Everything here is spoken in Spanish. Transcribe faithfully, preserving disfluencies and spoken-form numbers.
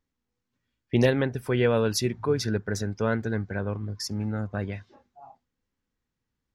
Finalmente fue llevado al circo y se le presentó ante el emperador Maximino Dayan.